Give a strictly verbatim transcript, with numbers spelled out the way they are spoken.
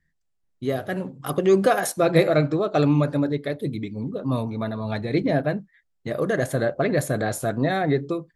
Ya kan aku juga sebagai orang tua kalau matematika itu bingung juga mau gimana mau ngajarinya kan. Ya udah dasar paling dasar-dasarnya gitu.